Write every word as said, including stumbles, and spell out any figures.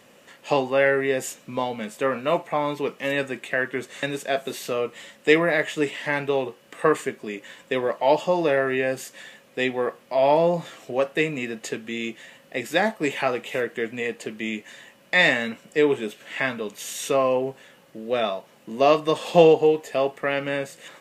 hilarious moments. There were no problems with any of the characters in this episode. They were actually handled perfectly. They were all hilarious. They were all what they needed to be, exactly how the characters needed to be, and it was just handled so well. Love the whole hotel premise.